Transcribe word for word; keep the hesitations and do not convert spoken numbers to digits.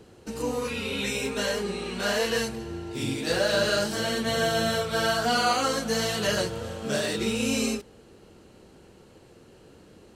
كل من ملك إلهنا ما أعدلك مليك